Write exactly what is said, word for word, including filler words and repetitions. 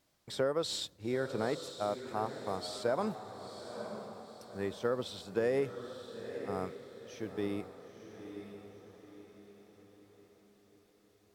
Service here tonight at half past seven. The services today uh, should be